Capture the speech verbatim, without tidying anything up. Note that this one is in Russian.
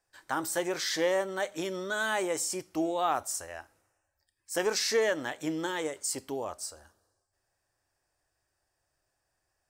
Там совершенно иная ситуация. Совершенно иная ситуация.